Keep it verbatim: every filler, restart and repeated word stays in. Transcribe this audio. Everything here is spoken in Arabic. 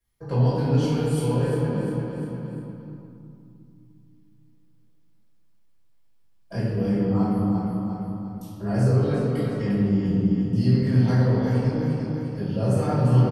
الطماطم ده شوية الصغير. ايوه ايوه عارفه عارفه. انا عايز اقول لك يعني دي يمكن الحاجة الوحيدة اللي ازعل ان هو